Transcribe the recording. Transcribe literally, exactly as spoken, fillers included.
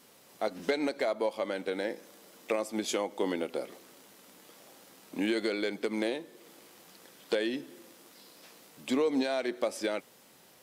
ak benn cas boo xamante ne transmission communautaire ñu yëgal leen tam ne tey juróom-ñaari patient